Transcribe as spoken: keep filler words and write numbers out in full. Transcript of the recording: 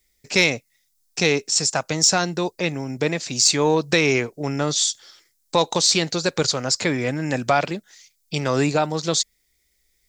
que, que se está pensando en un beneficio de unos pocos cientos de personas que viven en el barrio y no digamos los